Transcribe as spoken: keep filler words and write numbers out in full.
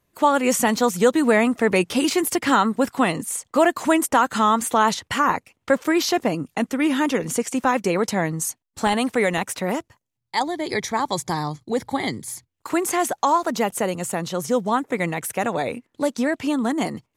Quality essentials you'll be wearing for vacations to come with Quince. Go to quince.com slash pack for free shipping and three sixty-five day returns. Planning for your next trip? Elevate your travel style with Quince. Quince has all the jet-setting essentials you'll want for your next getaway, like European linen,